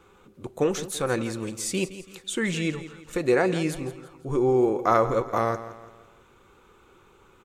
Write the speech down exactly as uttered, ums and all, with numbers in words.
do constitucionalismo em si, surgiram o federalismo, o, a, a,